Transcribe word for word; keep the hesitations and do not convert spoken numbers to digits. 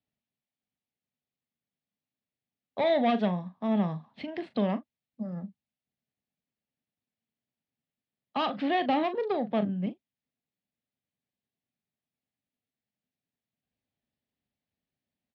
어 맞아. 알아. 생겼더라. 어. 아 그래? 나 한 번도 못 봤는데.